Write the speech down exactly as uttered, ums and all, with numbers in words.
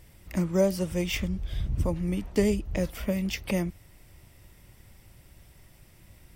A reservation for midday at French Camp.